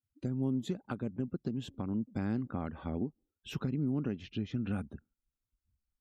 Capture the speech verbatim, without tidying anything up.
تٔمۍ ووٚن زِ اگر نہٕ بہٕ تٔمِس پنُن پین کارڈ ہاوٕ سُہ کرِ میون رجسٹریشن رد